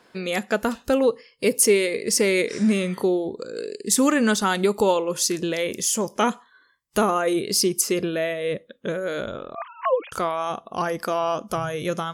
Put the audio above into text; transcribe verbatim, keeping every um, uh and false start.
miekkatappelu, että se, se niinku, suurin osa on joko ollut silleen sota, tai sit silleen öö, aikaa tai jotain